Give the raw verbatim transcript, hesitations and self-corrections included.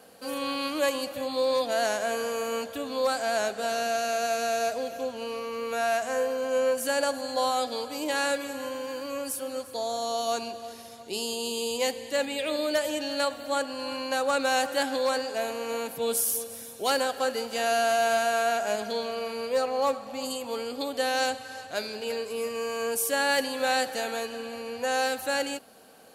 سميتموها أنتم وآباؤكم ما أنزل الله بها من سلطان إن يتبعون إلا الظن وما تهوى الأنفس ولقد جاءهم من ربهم الهدى أم للإنسان ما تمنى فلله